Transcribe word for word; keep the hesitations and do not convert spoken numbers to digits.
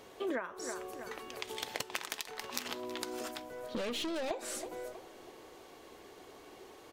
Raindrops. Here she is.